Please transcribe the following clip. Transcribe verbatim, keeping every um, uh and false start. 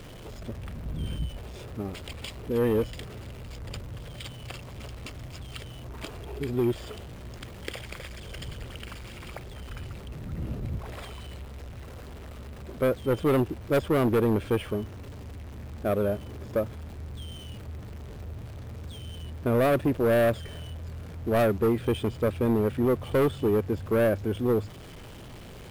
Oh, there he is. He's loose. But that's what I'm. That's where I'm getting the fish from. Out of that stuff. And a lot of people ask why are bait fish and stuff in there. If you look closely at this grass, there's little